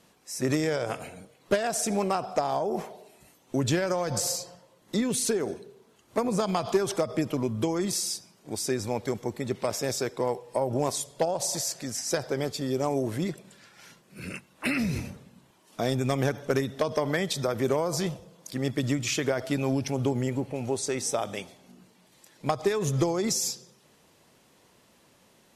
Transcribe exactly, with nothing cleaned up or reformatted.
Seria péssimo Natal o de Herodes. E o seu? Vamos a Mateus capítulo dois. Vocês vão ter um pouquinho de paciência com algumas tosses que certamente irão ouvir. Ainda não me recuperei totalmente da virose que me impediu de chegar aqui no último domingo, como vocês sabem. Mateus dois,